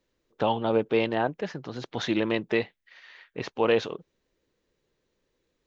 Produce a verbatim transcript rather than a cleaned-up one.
Estaba una V P N antes, entonces posiblemente es por eso.